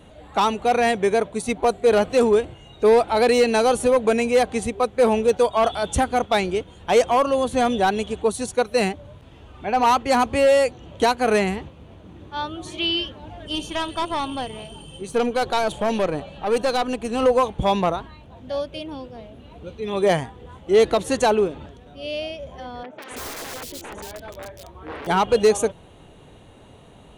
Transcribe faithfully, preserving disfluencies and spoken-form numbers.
काम कर रहे हैं बगैर किसी पद पे रहते हुए, तो अगर ये नगर सेवक बनेंगे या किसी पद पे होंगे तो और अच्छा कर पाएंगे। आइए और लोगों से हम जानने की कोशिश करते हैं। मैडम, आप यहाँ पे क्या कर रहे हैं? हम श्री ई श्रम का फॉर्म भर रहे हैं। ई श्रम का फॉर्म भर रहे हैं। अभी तक आपने कितने लोगों का फॉर्म भरा? दो तीन हो गए। दो तीन हो गया है। ये कब से चालू है? ये आ, यहाँ पे देख सकते